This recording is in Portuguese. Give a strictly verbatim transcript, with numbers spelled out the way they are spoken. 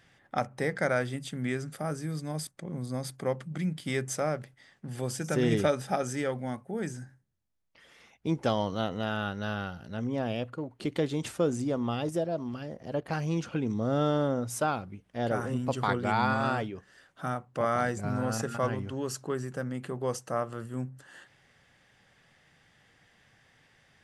Até, cara, a gente mesmo fazia os nossos, os nossos próprios brinquedos, sabe? Você também Sei. fa- fazia alguma coisa? Então, na, na, na, na minha época, o que que a gente fazia mais era, mais, era carrinho de rolimã, sabe? Era um Carrinho de rolimã. papagaio, Rapaz, nossa, você falou papagaio. duas coisas aí também que eu gostava, viu?